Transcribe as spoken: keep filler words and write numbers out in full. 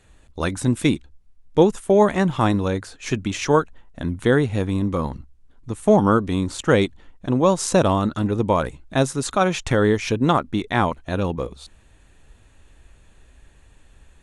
Legs and feet. Both fore and hind legs should be short and very heavy in bone, the former being straight and well set on under the body, as the Scottish Terrier should not be out at elbows.